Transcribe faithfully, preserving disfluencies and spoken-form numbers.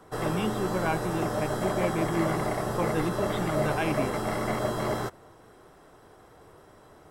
A newspaper article had prepared everyone for the reception of the idea.